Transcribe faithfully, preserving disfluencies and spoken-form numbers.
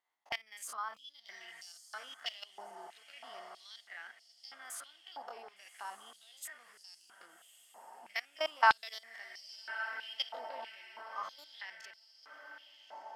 ತನ್ನ ಸ್ವಾಧೀನದಲ್ಲಿದ್ದ ಅಲ್ಪರ ಒಂದು ತುಕಡಿಯನ್ನು ಮಾತ್ರ ತನ್ನ ಸ್ವಂತ ಉಪಯೋಗಕ್ಕಾಗಿ ಬಳಸಬಹುದಾಗಿತ್ತು. ಡಂಗರಿಯಾಗಳನ್ನಲ್ಲದೆ ಉಳಿದ ತುಕಡಿಗಳು ಅಹೋಮ್ ರಾಜ್ಯಕ್ಕೆ